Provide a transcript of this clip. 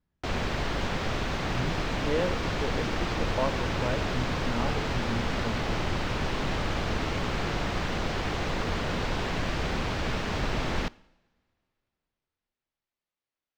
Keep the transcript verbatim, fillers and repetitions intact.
Der der östlichste Ort der Schweiz liegt nahe dem Bundesgrenzübergang.